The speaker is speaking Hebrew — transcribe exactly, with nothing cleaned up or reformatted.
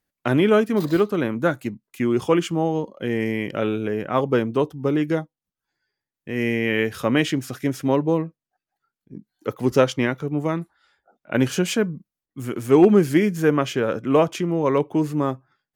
אני לא הייתי מגביל אותו לעמדה, כי, כי הוא יכול לשמור אה, על אה, ארבע עמדות בליגה, אה, חמש אם משחקים סמול בול, הקבוצה השנייה כמובן, אני חושב ש... ו- והוא מביא את זה מה שלא הצ'ימור, לא קוזמה,